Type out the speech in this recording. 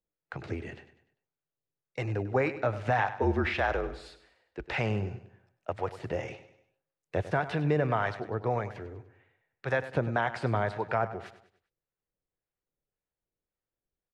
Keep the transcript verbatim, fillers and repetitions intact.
completed. And the weight of that overshadows the pain of what's today. That's not to minimize what we're going through, but that's to maximize what God will